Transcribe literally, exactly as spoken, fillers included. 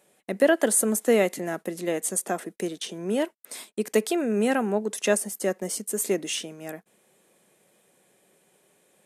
Оператор самостоятельно определяет состав и перечень мер, и к таким мерам могут в частности относиться следующие меры.